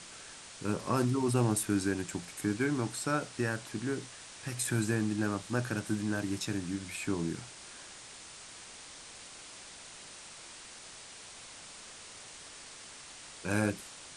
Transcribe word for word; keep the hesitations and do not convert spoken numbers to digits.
E, Anca o zaman sözlerine çok dikkat ediyorum. Yoksa diğer türlü pek sözlerini dinlemem. Nakaratı dinler geçerim gibi bir şey oluyor. Evet.